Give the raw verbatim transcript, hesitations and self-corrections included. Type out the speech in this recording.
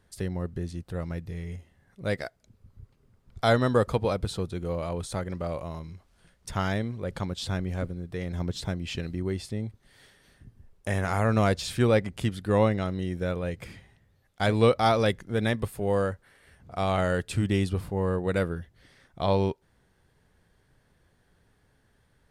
stay more busy throughout my day. Like, I remember a couple episodes ago, I was talking about um time, like how much time you have in the day and how much time you shouldn't be wasting. And I don't know, I just feel like it keeps growing on me that like I look I like the night before or two days before, whatever, I'll